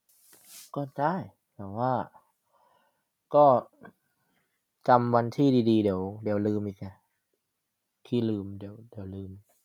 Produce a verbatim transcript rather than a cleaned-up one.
ก็ได้ แต่ว่า ก็จำวันที่ดี ๆ เดี๋ยว เดี๋ยวลืมอีกไง ขี้ลืม เดี๋ยว เดี๋ยวลืม